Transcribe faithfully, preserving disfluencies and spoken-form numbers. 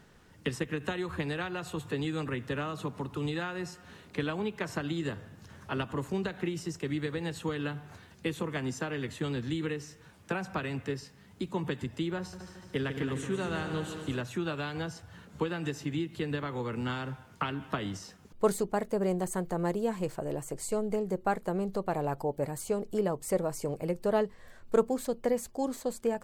El secretario general ha sostenido en reiteradas oportunidades que la única salida a la profunda crisis que vive Venezuela es organizar elecciones libres, transparentes y competitivas en la que los ciudadanos y las ciudadanas puedan decidir quién deba gobernar al país. Por su parte, Brenda Santamaría, jefa de la sección del Departamento para la Cooperación y la Observación Electoral, propuso tres cursos de acción